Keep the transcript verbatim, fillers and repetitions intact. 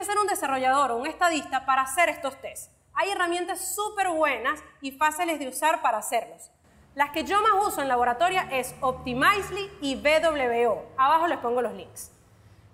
ser un desarrollador o un estadista para hacer estos tests. Hay herramientas súper buenas y fáciles de usar para hacerlos. Las que yo más uso en laboratorio es Optimizely y B W O. Abajo les pongo los links.